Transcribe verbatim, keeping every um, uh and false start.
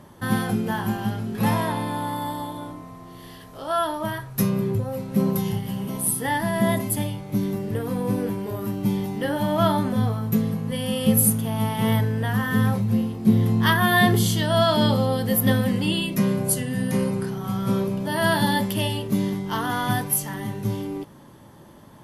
Love, love, love. Oh, I won't hesitate no more, no more. This cannot wait. I'm sure there's no need to complicate our time.